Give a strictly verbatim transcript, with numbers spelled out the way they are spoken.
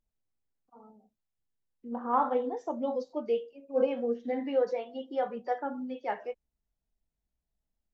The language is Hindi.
हाँ। हाँ वही ना, सब लोग उसको देख के थोड़े इमोशनल भी हो जाएंगे कि अभी तक हमने क्या क्या।